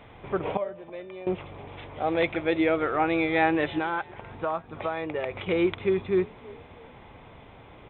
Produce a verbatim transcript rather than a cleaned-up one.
For the Power Dominion, I'll make a video of it running again. If not, it's off to find a K two two